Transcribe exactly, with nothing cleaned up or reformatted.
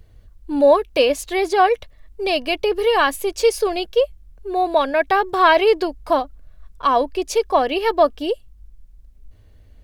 ମୋ' test result ନେଗେଟିଭ୍‌ରେ ଆସିଛି ଶୁଣିକି ମୋ' ମନଟା ଭାରି ଦୁଃଖ । ଆଉ କିଛି କରିହେବ କି?